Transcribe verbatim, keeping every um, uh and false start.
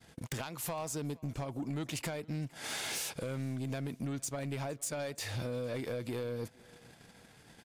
Drangphase mit ein paar guten Möglichkeiten, ähm, gehen dann mit null zwei in die Halbzeit, äh, äh,